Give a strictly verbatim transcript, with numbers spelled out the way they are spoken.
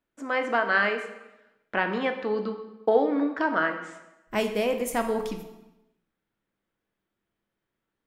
mais banais, pra mim é tudo ou nunca mais. A ideia desse amor que